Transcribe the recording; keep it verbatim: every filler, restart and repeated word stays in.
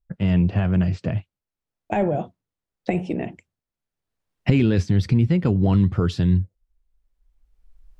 and have a nice day. I will. Thank you, Nick. Hey, listeners, can you think of one person